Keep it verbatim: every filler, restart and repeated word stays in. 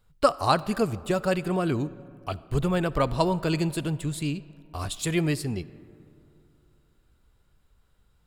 కొత్త ఆర్థిక విద్యా కార్యక్రమాలు అద్భుతమైన ప్రభావం కలిగించటం చూసి ఆశ్చర్యం వేసింది.